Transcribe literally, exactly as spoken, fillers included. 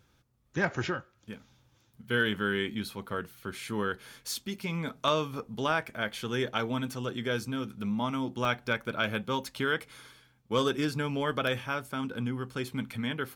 Yeah, for sure. Yeah. Very, very useful card for sure. Speaking of black, actually, I wanted to let you guys know that the mono black deck that I had built, Kirik, well, it is no more, but I have found a new replacement commander